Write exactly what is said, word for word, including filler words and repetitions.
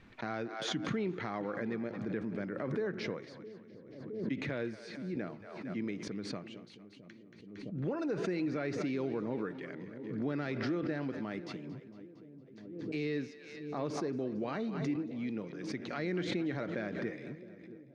had supreme power, and they went with a different vendor of their choice because, you know, you made some assumptions. One of the things I see over and over again when I drill down with my team is I'll say, well, why didn't you know this? I understand you had a bad day,